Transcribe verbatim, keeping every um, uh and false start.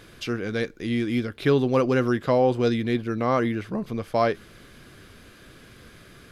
And they, you either kill the whatever he calls, whether you need it or not, or you just run from the fight.